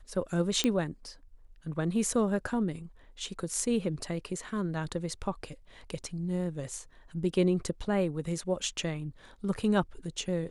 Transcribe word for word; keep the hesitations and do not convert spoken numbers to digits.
So over she went, and when he saw her coming, she could see him take his hand out of his pocket, getting nervous, and beginning to play with his watch chain, looking up at the church.